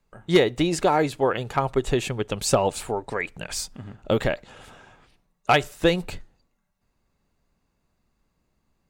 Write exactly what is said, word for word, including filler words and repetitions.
Yeah, these guys were in competition with themselves for greatness. Mm-hmm. Okay. I think